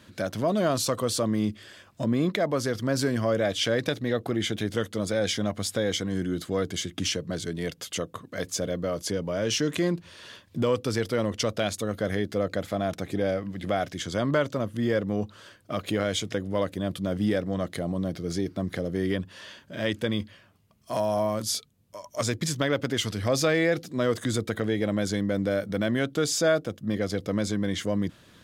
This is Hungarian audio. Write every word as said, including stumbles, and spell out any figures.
Tehát van olyan szakasz, ami, ami inkább azért mezőnyhajrát sejtett, még akkor is, hogyha itt rögtön az első nap az teljesen őrült volt, és egy kisebb mezőnyért csak egyszerre be a célba elsőként, de ott azért olyanok csatáztak, akár Hayter, akár Van Aert, akire úgy várt is az embert, a Viermo, aki ha esetleg valaki nem tudná, Viermónak kell mondani, tehát az ét nem kell a végén ejteni, az az egy picit meglepetés volt, hogy hazaért, nagyot küzdöttek a végén a mezőnyben, de, de nem jött össze, tehát még azért a mezőnyben is van mit